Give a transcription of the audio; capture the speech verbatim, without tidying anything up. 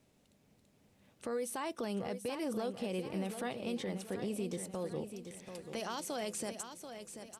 For recycling, for a bin recycling, is located in the front entrance for easy disposal. They also accept